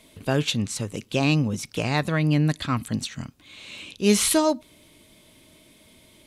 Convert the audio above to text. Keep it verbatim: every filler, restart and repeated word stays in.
Devotion, so the gang was gathering in the conference room. It is so